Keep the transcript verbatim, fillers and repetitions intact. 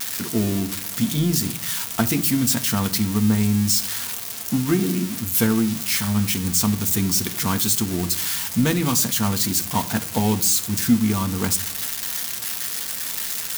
should all be easy. I think human sexuality remains really very challenging in some of the things that it drives us towards. Many of our sexualities are at odds with who we are in the rest